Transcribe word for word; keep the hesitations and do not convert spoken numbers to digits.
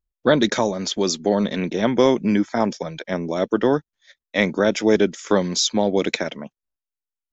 Randy Collins was born in Gambo, Newfoundland and Labrador, and graduated from Smallwood Academy.